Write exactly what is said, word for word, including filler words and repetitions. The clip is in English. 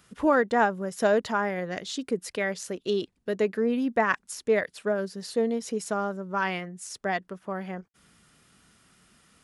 The poor dove was so tired that she could scarcely eat, but the greedy bat's spirits rose as soon as he saw the viands spread before him.